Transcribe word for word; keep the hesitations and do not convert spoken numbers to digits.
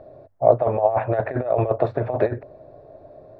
اه طب ما هو احنا كده، أما التصنيفات ايه؟